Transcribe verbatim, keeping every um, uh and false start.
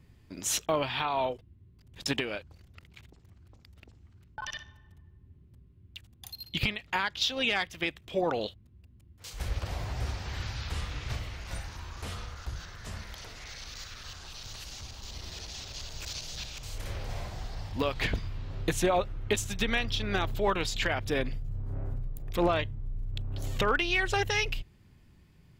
of how to do it. You can actually activate the portal. Look, it's the it's the dimension that Ford was trapped in for like thirty years, I think.